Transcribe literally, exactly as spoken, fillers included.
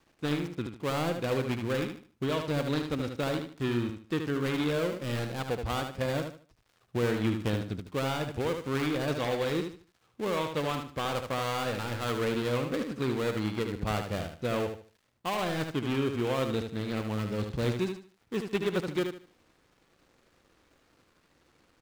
things, subscribe. That would be great. We also have links on the site to Stitcher Radio and Apple Podcasts, where you can subscribe for free, as always. We're also on Spotify and iHeartRadio, and basically wherever you get your podcasts. So all I ask of you, if you are listening on one of those places, is to give us a good